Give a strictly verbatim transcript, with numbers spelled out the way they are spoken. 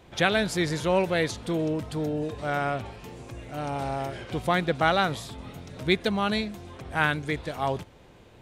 Challenges is always to to uh, uh, to find the balance with the money and with the output.